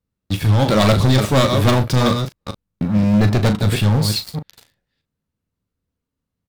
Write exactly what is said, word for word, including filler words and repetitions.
différentes. Alors la première fois, Valentin n'était pas de confiance.